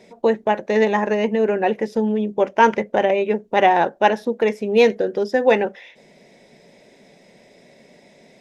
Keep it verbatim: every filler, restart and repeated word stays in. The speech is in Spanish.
pues parte de las redes neuronales que son muy importantes para ellos, para, para su crecimiento. Entonces, bueno,